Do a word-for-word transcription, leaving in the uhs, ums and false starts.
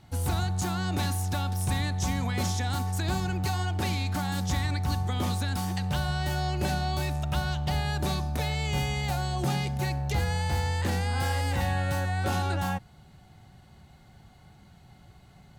Such a messed up situation. Soon I'm gonna be cryogenically frozen, and I don't know if I'll ever be awake again. I never thought I'd